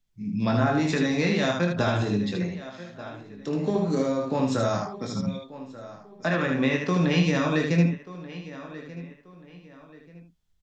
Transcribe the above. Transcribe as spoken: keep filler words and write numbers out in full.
मनाली चलेंगे या फिर दार्जिलिंग चलेंगे? तुमको अ, कौन सा पसंद? अरे भाई मैं तो नहीं गया हूँ लेकिन